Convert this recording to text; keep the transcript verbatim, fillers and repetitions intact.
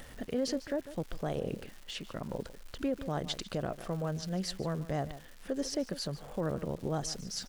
But it is a dreadful plague, she grumbled, to be obliged to get up from one's nice warm bed for the sake of some horrid old lessons.